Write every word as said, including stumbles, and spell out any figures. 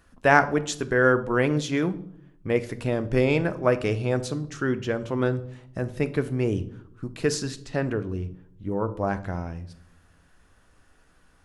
That which the bearer brings you, make the campaign like a handsome, true gentleman, and think of me, who kisses tenderly your black eyes.